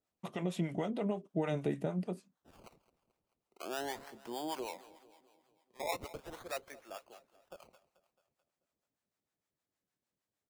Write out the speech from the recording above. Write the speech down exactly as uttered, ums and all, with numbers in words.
Es que no cincuenta, no, cuarenta y tantos. Uf, duro. No, me parece que era alto y flaco.